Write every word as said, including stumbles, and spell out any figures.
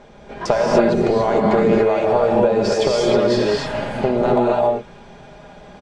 So I had these bright green like home-based trousers from then on.